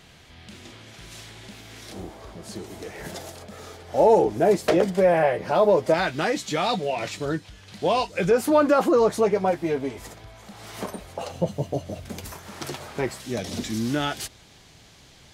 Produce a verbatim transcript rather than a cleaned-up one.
Ooh, let's see what we get here. Oh, nice gig bag. How about that? Nice job, Washburn. Well, this one definitely looks like it might be a V. Oh, thanks. Yeah, do not